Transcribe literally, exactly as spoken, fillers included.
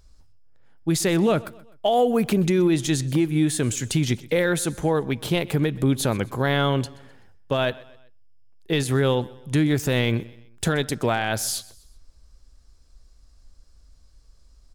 We say, look, all we can do is just give you some strategic air support. We can't commit boots on the ground, but Israel, do your thing, turn it to glass.